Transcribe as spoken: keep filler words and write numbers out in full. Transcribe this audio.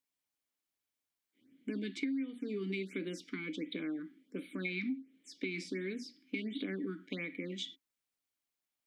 The materials we will need for this project are the frame, spacers, hinged artwork package,